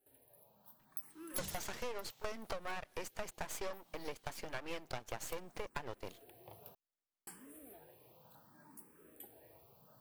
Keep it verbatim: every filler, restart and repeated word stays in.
Los pasajeros pueden tomar esta estación en el estacionamiento adyacente al hotel.